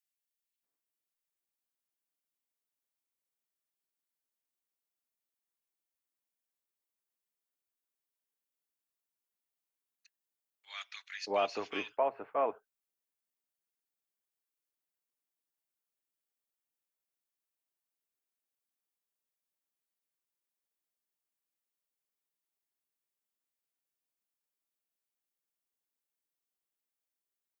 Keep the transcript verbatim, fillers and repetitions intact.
O ator principal, o ator você principal, fala? Você fala?